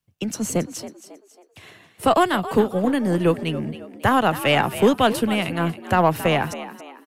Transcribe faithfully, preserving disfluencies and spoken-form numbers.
Interessant. For under coronanedlukningen, der var der færre fodboldturneringer, der var færre